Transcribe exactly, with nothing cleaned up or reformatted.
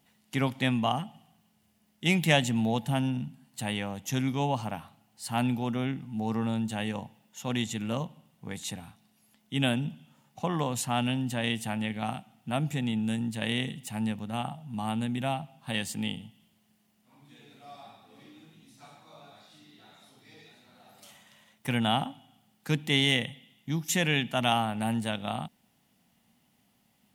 기록된 바 잉태하지 못한 자여 즐거워하라. 산고를 모르는 자여 소리질러 외치라. 이는 홀로 사는 자의 자녀가 남편 있는 자의 자녀보다 많음이라 하였으니 그러나 그때에 육체를 따라 난 자가